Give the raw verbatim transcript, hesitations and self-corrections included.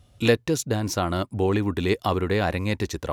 Let us dance ആണ് ബോളിവുഡിലെ അവരുടെ അരങ്ങേറ്റ ചിത്രം.